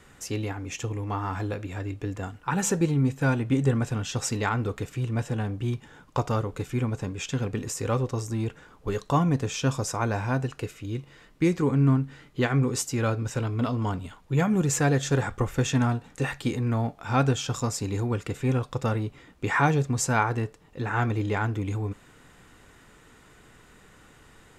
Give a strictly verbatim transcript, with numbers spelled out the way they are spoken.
اللي عم يشتغلوا معها هلا بهذه البلدان. على سبيل المثال بيقدر مثلا الشخص اللي عنده كفيل مثلا بقطر وكفيله مثلا بيشتغل بالاستيراد وتصدير وإقامة الشخص على هذا الكفيل، بيقدروا انهم يعملوا استيراد مثلا من ألمانيا ويعملوا رسالة شرح بروفيشنال تحكي انه هذا الشخص اللي هو الكفيل القطري بحاجة مساعدة العامل اللي عنده اللي هو